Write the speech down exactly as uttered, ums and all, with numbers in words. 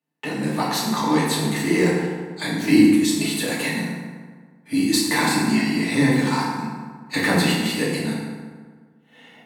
Denn wir wachsen kreuz und quer, ein Weg ist nicht zu erkennen. Wie ist Kasimir hierher geraten? Er kann sich nicht erinnern.